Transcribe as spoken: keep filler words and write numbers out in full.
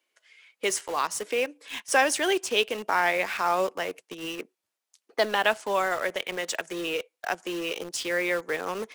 his philosophy. So I was really taken by how like the the metaphor or the image of the of the interior room